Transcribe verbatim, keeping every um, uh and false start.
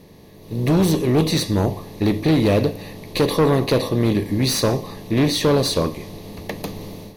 douze lotissement Les Pléiades, quatre-vingt-quatre mille huit cents L'Isle-sur-la-Sorgue